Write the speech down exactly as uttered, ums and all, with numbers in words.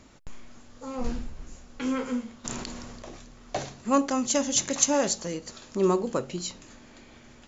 вон там чашечка чая стоит, не могу попить.